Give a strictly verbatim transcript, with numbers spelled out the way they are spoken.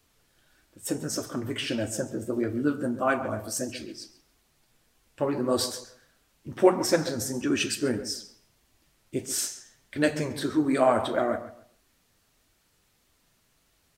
That sentence of conviction, that sentence that we have lived and died by for centuries. Probably the most important sentence in Jewish experience. It's connecting to who we are, to our